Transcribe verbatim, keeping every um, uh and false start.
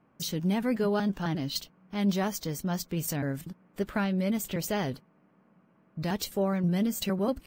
should never go unpunished, and justice must be served, the Prime Minister said. Dutch Foreign Minister Wopke